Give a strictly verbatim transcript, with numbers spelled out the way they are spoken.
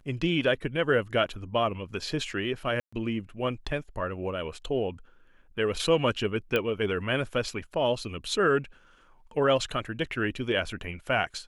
Indeed, I could never have got to the bottom of this history if I had believed one-tenth part of what I was told. There was so much of it that was either manifestly false and absurd, or else contradictory to the ascertained facts.